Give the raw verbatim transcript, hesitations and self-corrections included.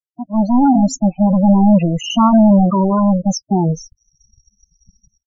It was almost the head of an angel shining in the glory of the skies.